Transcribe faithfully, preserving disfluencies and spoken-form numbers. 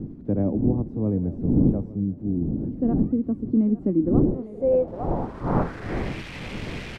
které obohacovaly mysl účastníků. Která aktivita se ti nejvíce líbila?